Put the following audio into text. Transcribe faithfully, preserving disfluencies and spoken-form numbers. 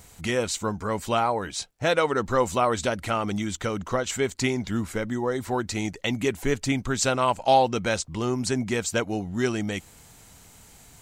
Gifts from ProFlowers. Head over to pro flowers dot com and use code crutch fifteen through February fourteenth and get fifteen percent off all the best blooms and gifts that will really make...